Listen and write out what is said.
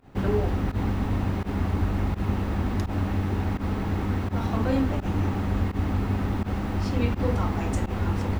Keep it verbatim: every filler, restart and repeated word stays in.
ลูกแล้วเขาก็ยังเป็นอย่างนี้ชีวิตกูต่อไปจะมีความสุข